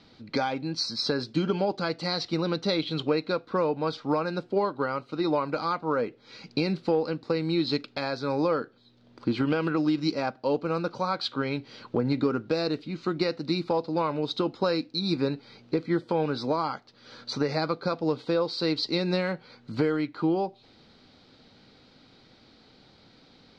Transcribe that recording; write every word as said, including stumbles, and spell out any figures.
guidance. It says, due to multitasking limitations, Wake Up Pro must run in the foreground for the alarm to operate in full and play music as an alert. Please remember to leave the app open on the clock screen when you go to bed. If you forget, the default alarm will still play even if your phone is locked. So they have a couple of fail-safes in there. Very cool.